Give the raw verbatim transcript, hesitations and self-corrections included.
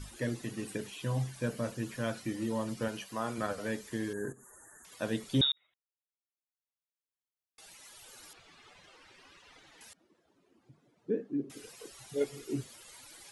quelques déceptions. Je sais pas si tu as suivi One Punch Man avec, euh, avec qui?